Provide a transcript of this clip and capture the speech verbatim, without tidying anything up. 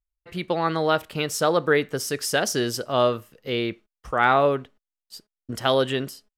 people on the left can't celebrate the successes of a proud, intelligent,